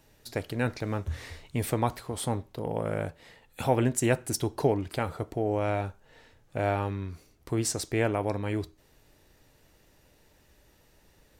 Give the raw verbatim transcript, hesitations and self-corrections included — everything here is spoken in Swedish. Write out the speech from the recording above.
egentligen, men inför matcher och sånt, och eh, har väl inte så jättestor koll kanske på eh, um, på vissa spelare, vad de har gjort.